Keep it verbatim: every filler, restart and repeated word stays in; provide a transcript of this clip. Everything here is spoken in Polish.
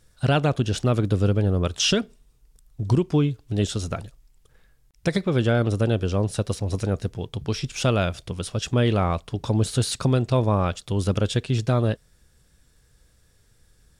Rada, tudzież nawyk do wyrobienia numer trzy. Grupuj mniejsze zadania. Tak jak powiedziałem, zadania bieżące to są zadania typu tu puścić przelew, tu wysłać maila, tu komuś coś skomentować, tu zebrać jakieś dane.